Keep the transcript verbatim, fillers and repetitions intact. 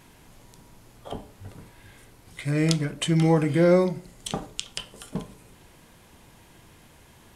Okay, got two more to go.